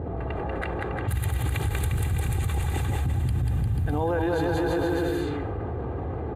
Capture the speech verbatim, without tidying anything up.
And all that is is, is, is, is